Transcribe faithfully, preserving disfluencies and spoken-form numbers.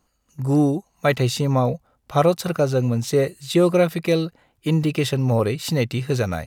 गु मायथाइसिमाव भारत सोरखारजों मोनसे जिअ'ग्राफिकेल इन्डिकेशन महरै सिनायथि होजानाय।